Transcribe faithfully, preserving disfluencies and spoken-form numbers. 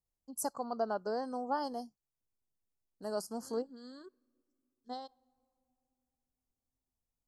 A gente se acomoda na dor, não vai, né? O negócio não flui. Uhum. Né?